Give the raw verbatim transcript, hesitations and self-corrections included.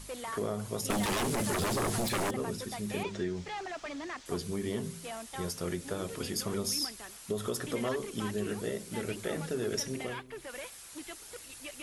bastante bien, entonces ha funcionado, estoy sintiendo, te digo, pues muy bien, y hasta ahorita pues sí son las dos cosas que he tomado, y de, de repente, de vez en cuando